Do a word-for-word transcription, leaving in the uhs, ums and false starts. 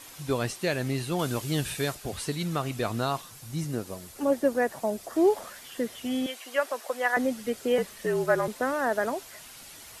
De rester à la maison à ne rien faire pour Céline Marie Bernard, dix-neuf ans. Moi, je devrais être en cours. Je suis étudiante en première année du B T S au Valentin, à Valence.